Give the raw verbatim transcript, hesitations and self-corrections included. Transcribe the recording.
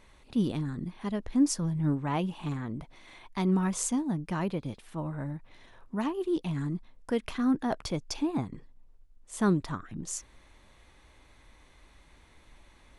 Lady Anne had a pencil in her right hand, and Marcella guided it for her. Raggedy Ann could count up to ten, sometimes.